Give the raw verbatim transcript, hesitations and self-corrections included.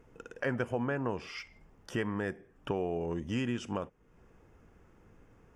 ενδεχομένως και με το γύρισμα